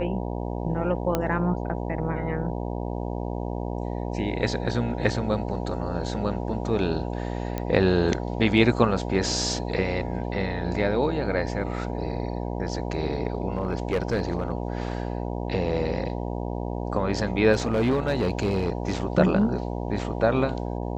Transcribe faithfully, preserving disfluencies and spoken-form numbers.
no lo podremos hacer mañana. Sí, es, es, un, es un buen punto, ¿no? Es un buen punto el, el vivir con los pies en, en el día de hoy, agradecer eh, desde que uno despierta, decir, bueno, eh, como dicen, vida solo hay una y hay que disfrutarla, uh-huh. disfrutarla,